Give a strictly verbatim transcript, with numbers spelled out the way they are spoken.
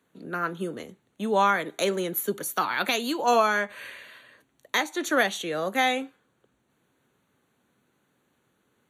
non-human. You are an alien superstar, okay? You are extraterrestrial, okay?